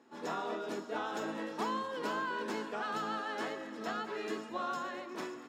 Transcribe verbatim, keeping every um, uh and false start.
Love dies. Oh, love is kind. Love is wine.